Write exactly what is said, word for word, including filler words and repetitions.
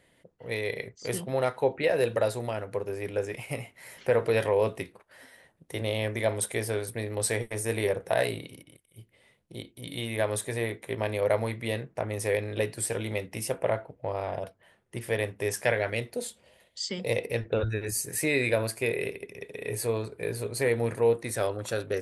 Eh, es Sí. como una copia del brazo humano, por decirlo así, pero pues es robótico. Tiene, digamos que esos mismos ejes de libertad y, y, y- y digamos que se que maniobra muy bien. También se ve en la industria alimenticia para acomodar diferentes cargamentos. Sí. Eh, entonces, sí, digamos que eso, eso se ve muy robotizado muchas veces.